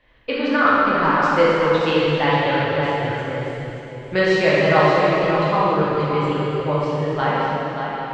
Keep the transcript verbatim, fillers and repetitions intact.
It was not perhaps this which gave his agitated restlessness. Monsieur had also been intolerably busy with the course of his life.